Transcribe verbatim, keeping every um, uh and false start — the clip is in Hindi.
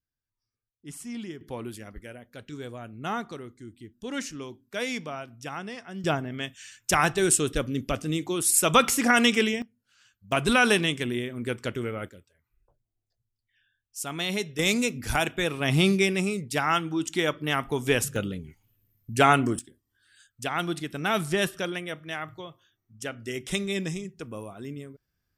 इसीलिए पौलुस यहां पे कह रहा है कटु व्यवहार ना करो, क्योंकि पुरुष लोग कई बार जाने अनजाने में चाहते हुए सोचते अपनी पत्नी को सबक सिखाने के लिए, बदला लेने के लिए उनके साथ कटु व्यवहार करते हैं। समय है देंगे, घर पे रहेंगे नहीं, जानबूझ के अपने आप को व्यस्त कर लेंगे, जानबूझ के जानबूझ के इतना व्यस्त कर लेंगे अपने आप को, जब देखेंगे नहीं तो बवाल ही नहीं होगा।